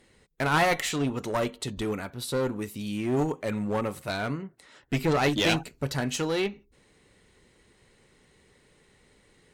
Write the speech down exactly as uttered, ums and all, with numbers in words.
And I actually would like to do an episode with you and one of them, because I yeah. think potentially